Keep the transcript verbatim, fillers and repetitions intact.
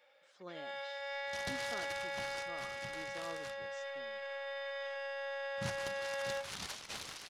Flash. He thought he saw the result of this thing.